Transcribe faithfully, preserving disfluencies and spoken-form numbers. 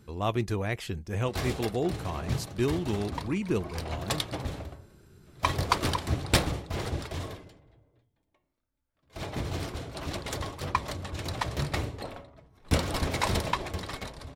Love into Action to help people of all kinds build or rebuild their lives.